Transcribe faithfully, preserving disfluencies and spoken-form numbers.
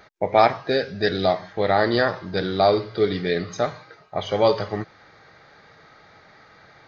Fa parte della forania dell'Alto Livenza, a sua volta compresa